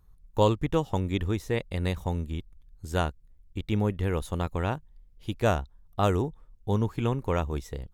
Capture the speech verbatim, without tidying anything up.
কল্পিত সংগীত হৈছে এনে সংগীত যাক ইতিমধ্যে ৰচনা কৰা, শিকা আৰু অনুশীলন কৰা হৈছে।